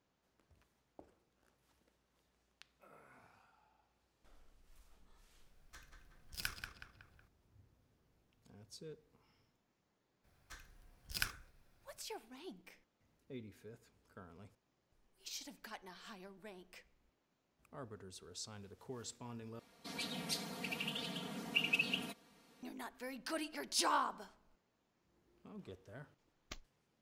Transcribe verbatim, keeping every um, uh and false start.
That's it. What's your rank? eighty-fifth, currently. We should have gotten a higher rank. Arbiters were assigned to the corresponding level. You're not very good at your job! I'll get there.